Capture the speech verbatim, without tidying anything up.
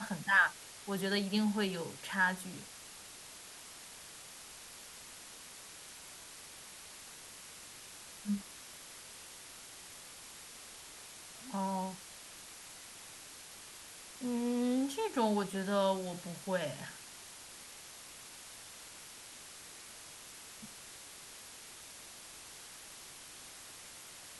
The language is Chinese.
很大，我觉得一定会有差距。嗯，哦，嗯，这种我觉得我不会。